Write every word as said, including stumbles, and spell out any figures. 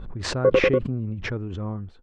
We sat shaking in each other's arms.